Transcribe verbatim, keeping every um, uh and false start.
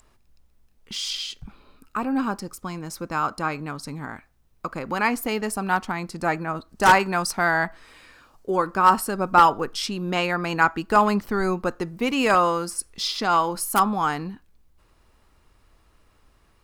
sh- I don't know how to explain this without diagnosing her. Okay, when I say this, I'm not trying to diagnose diagnose her or gossip about what she may or may not be going through, but the videos show someone